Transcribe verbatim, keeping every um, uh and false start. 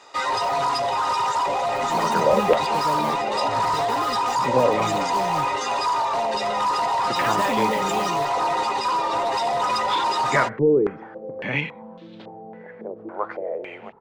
Got bullied, okay? Looking at you.